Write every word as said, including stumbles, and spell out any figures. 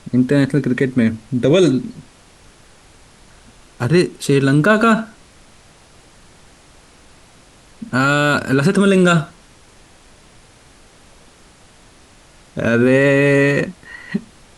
International cricket में double. अरे श्रीलंका का। आ, लसित मलिंगा। अरे